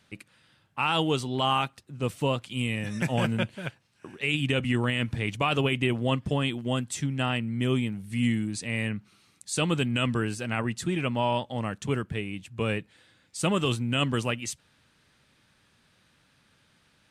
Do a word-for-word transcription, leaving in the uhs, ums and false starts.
I was locked the fuck in on A E W Rampage. By the way, did one point one two nine million views, and some of the numbers, and I retweeted them all on our Twitter page, but some of those numbers, like